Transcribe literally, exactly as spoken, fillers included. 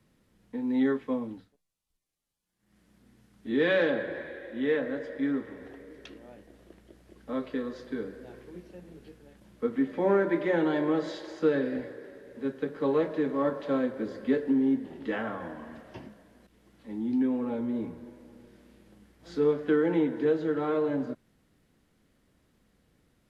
In the earphones. Yeah, yeah, that's beautiful. Okay, let's do it. But before I begin, I must say that the collective archetype is getting me down. And you know what I mean. So if there are any desert islands